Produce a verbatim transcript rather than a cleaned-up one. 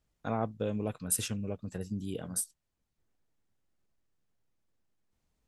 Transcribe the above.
العب ملاكمه، سيشن ملاكمه ثلاثين دقيقه مثلا.